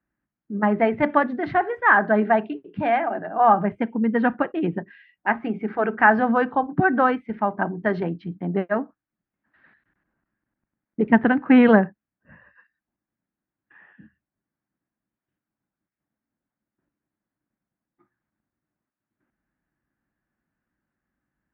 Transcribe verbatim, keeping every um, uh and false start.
Mas aí você pode deixar avisado, aí vai quem quer, ora, ó, vai ser comida japonesa. Assim, se for o caso, eu vou e como por dois, se faltar muita gente, entendeu? Fica tranquila.